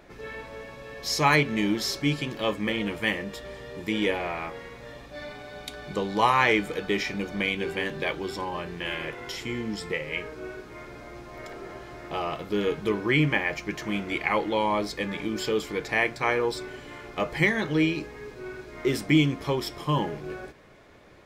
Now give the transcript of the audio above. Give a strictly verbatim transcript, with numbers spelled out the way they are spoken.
Side news, speaking of Main Event, the uh, the live edition of Main Event that was on uh, Tuesday, uh, the, the rematch between the Outlaws and the Usos for the tag titles, apparently is being postponed.